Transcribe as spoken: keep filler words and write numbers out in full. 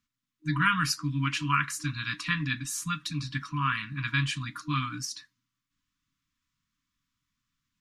The grammar school which Laxton had attended slipped into decline and eventually closed.